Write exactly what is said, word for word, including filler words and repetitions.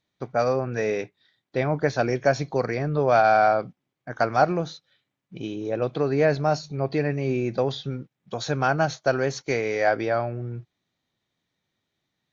tocado donde tengo que salir casi corriendo a, a calmarlos. Y el otro día, es más, no tiene ni dos, dos semanas tal vez que había un,